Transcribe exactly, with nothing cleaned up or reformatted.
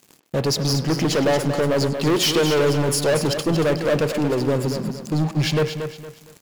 hätte es ein bisschen glücklicher laufen können. Also die Höchststände da sind jetzt deutlich drunter der Quantitativ, also wir haben versucht einen Schnitt